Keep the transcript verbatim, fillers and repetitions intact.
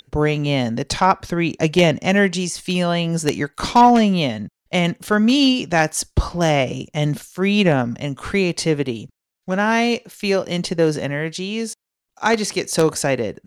bring in. The top three, again, energies, feelings that you're calling in. And for me, that's play and freedom and creativity. When I feel into those energies, I just get so excited.